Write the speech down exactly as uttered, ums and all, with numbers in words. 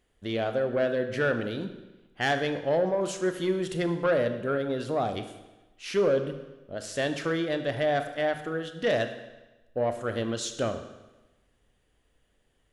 The other whether Germany, having almost refused him bread during his life, should, a century and a half after his death, offer him a stone.